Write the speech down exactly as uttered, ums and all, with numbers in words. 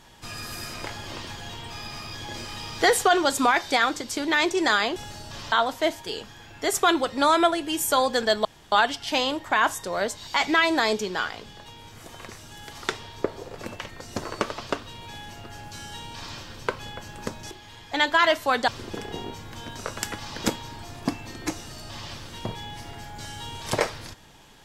This one was marked down to two ninety-nine, one fifty. This one would normally be sold in the large chain craft stores at nine ninety-nine. And I got it for a dollar.